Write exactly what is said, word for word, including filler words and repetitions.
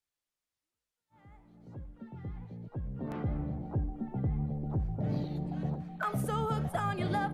I'm so hooked on your love.